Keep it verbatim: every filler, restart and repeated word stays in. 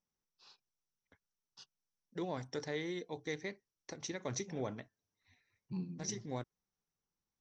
Đúng rồi, tôi thấy ok phết, thậm chí nó còn trích nguồn đấy. Nó trích Ừm. nguồn.